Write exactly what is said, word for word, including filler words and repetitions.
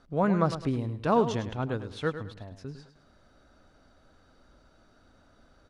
One must be indulgent under the circumstances.